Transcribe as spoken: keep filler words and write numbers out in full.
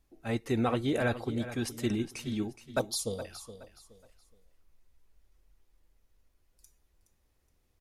a été marié à la chroniqueuse télé Clio Pabsonder.